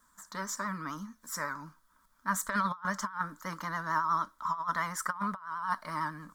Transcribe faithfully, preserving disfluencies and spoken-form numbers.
just owned me. So I spent a lot of time thinking about holidays gone by and